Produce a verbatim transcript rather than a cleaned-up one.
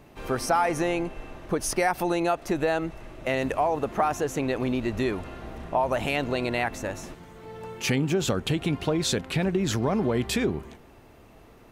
for sizing, put scaffolding up to them, and all of the processing that we need to do, all the handling and access. Changes are taking place at Kennedy's runway too.